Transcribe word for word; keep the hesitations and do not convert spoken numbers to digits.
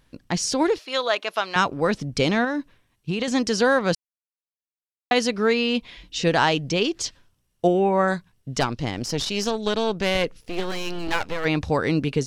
I sort of feel like if I'm not worth dinner, he doesn't deserve a... You guys agree? Should I date or dump him? So she's a little bit feeling not very important because